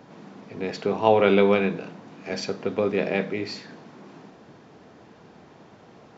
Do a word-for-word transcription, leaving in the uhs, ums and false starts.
and as to how relevant and acceptable their App is